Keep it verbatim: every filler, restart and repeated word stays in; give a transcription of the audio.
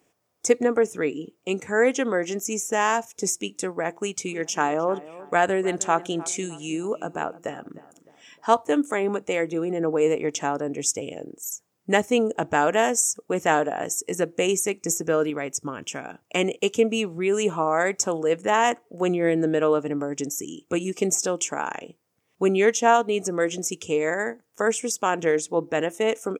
Tip number three, encourage emergency staff to speak directly to your child rather than talking to you about them. Help them frame what they are doing in a way that your child understands. Nothing about us without us is a basic disability rights mantra, and it can be really hard to live that when you're in the middle of an emergency, but you can still try. When your child needs emergency care, first responders will benefit from